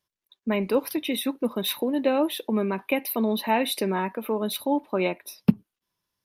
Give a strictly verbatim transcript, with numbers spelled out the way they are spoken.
Mijn dochtertje zoekt nog een schoenendoos om een maquette van ons huis te maken voor een schoolproject.